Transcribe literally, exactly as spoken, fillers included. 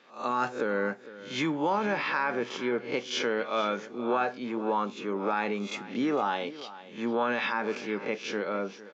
author, you want to have a clear picture of what you want your writing to be like. You want to have a clear picture of